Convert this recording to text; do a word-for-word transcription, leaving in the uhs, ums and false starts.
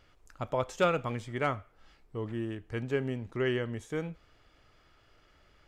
아빠가 투자하는 방식이랑 여기 벤저민 그레이엄이 쓴